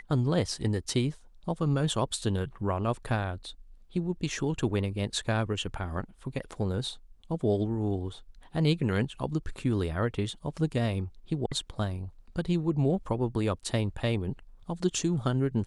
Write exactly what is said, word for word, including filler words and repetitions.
unless in the teeth of a most obstinate run of cards. He would be sure to win against Scarborough's apparent forgetfulness of all rules, and ignorance of the peculiarities of the game he was playing, but he would more probably obtain payment of the two hundred